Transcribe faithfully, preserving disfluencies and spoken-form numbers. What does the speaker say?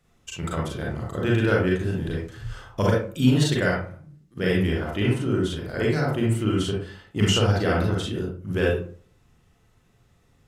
som kom til Danmark. Og det er det, der er virkeligheden i dag. Og hver eneste gang, hvad vi har haft indflydelse eller ikke har haft indflydelse, jamen så har de andre partier været